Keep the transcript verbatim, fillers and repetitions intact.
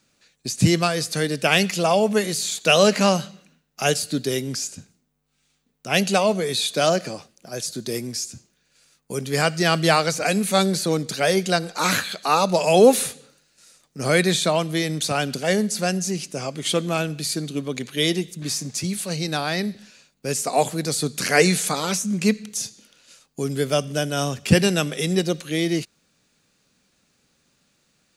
Das Thema ist heute, dein Glaube ist stärker, als du denkst. Dein Glaube ist stärker, als du denkst. Und wir hatten ja am Jahresanfang so einen Dreiklang, ach, aber auf. Und heute schauen wir in Psalm dreiundzwanzig, da habe ich schon mal ein bisschen drüber gepredigt, ein bisschen tiefer hinein, weil es da auch wieder so drei Phasen gibt. Und wir werden dann erkennen am Ende der Predigt,